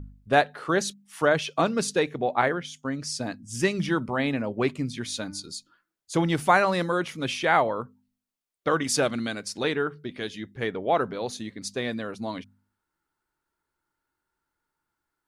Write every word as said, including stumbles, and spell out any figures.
That crisp, fresh, unmistakable Irish Spring scent zings your brain and awakens your senses. So when you finally emerge from the shower, thirty-seven minutes later, because you pay the water bill so you can stay in there as long as